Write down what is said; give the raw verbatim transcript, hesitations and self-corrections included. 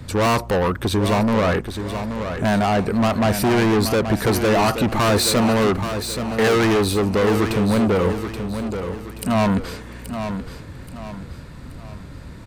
Rothbard because he was on the right, and I, my, my theory is that because they occupy similar areas of the Overton window, um,